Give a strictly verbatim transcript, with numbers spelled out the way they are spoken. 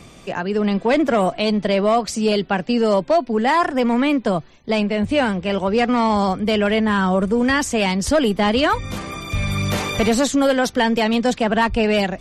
Ha habido un encuentro entre Vox y el Partido Popular. De momento, la intención que el gobierno de Lorena Orduna sea en solitario, pero eso es uno de los planteamientos que habrá que ver.